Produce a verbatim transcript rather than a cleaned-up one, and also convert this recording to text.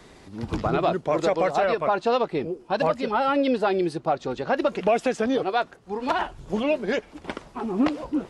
Bana bak. Parça burada, parça hadi yapar. Parçala bakayım. O, hadi parça. Bakayım hangimiz hangimizi parçalayacak. Hadi bakayım. Başta seni. Bana bak. Vurma. Vururum. Ananı.